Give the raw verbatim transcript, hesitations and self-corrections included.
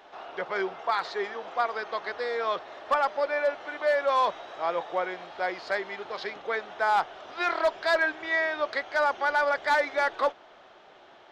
Después de un pase y de un par de toqueteos para poner el primero a los cuarenta y seis minutos cincuenta. Derrocar el miedo, que cada palabra caiga con